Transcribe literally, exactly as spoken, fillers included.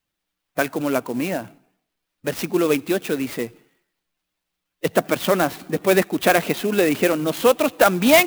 tal como la comida. Versículo veintiocho dice, estas personas, después de escuchar a Jesús, le dijeron, nosotros también